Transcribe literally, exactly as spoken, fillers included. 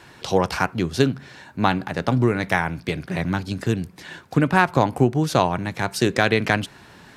โทรทัศน์อยู่ซึ่งมันอาจจะต้องบูรณาการเปลี่ยนแปลงมากยิ่งขึ้นคุณภาพของครูผู้สอนนะครับสื่อการเรียนการ